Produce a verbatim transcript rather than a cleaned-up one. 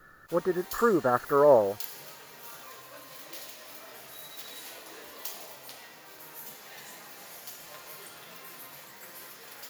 What did it prove after all?